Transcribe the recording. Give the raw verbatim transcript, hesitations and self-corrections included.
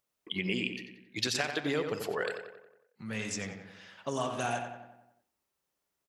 you need. You just have to be open for it. Amazing. I love that.